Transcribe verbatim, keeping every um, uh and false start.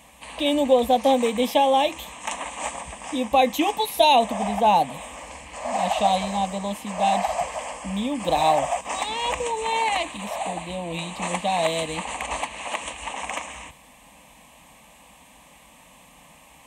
Quem não gostar também, deixa like. E partiu pro salto, gurizada. Baixar aí na velocidade mil graus. Ah, moleque, se perder o ritmo já era, hein.